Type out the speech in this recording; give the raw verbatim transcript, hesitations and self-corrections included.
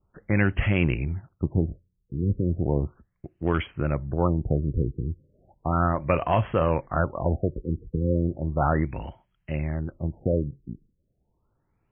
entertaining, because nothing's worse, worse than a boring presentation, uh, but also I, I hope inspiring and valuable. And, and so